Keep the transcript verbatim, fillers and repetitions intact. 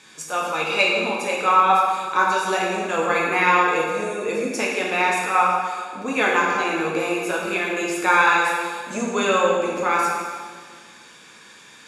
stuff like, hey, we're gonna take off. I'm just letting you know right now, if you if you take your mask off, we are not playing no games up here in these skies. You will be prosecuted.